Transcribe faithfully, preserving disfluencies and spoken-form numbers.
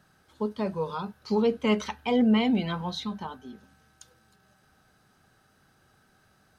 Protagora pourrait être elle-même une invention tardive.